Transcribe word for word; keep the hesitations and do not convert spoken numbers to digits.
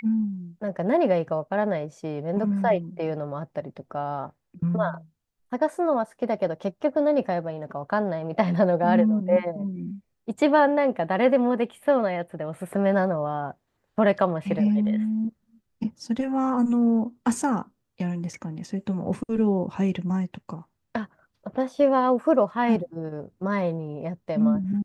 うん。なんか何がいいかわからないし、めんうどくさいってん。いうのもあったりとか、まあ、うん。探すのは好きだけど、結局何買えばいいのかわかんないみたいなのうがあるので、ん。うん。一番なんか誰でもできそうなやつでおすすめなのは、これかもしえれないです。ー、え、それは、あの、朝やるんですかね？それともお風呂入る前とか。あ、私はお風呂入はい。る前にやってうんます。